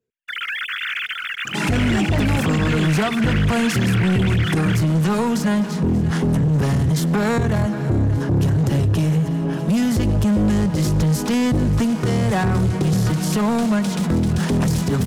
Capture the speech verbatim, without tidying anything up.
Of the places we would go to those nights in Venice, but I can't take it. Music in the distance, didn't think that I would miss it so much. I still